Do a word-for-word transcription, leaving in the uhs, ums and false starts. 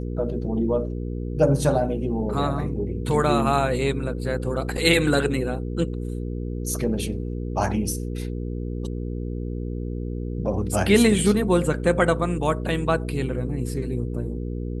ताकि थोड़ी बहुत गन चलाने की वो हो जाए हाँ, भाई पूरी, थोड़ा क्योंकि हाँ एम लग जाए, थोड़ा एम लग नहीं रहा। इसके नशे भारी, बहुत भारी स्किल इसके इशू नशे। नहीं बोल सकते, बट अपन बहुत टाइम बाद खेल रहे हैं ना, इसीलिए होता है।